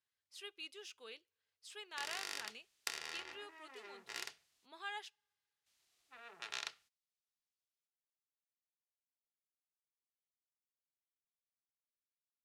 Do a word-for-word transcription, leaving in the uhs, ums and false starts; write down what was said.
শ্রী পীযূষ গোয়েল, শ্রী নারায়ণ রানে, কেন্দ্রীয় প্রতিমন্ত্রী মহারাষ্ট্র